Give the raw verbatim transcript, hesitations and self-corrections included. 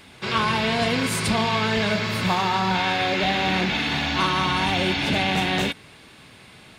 Islands torn apart and I can't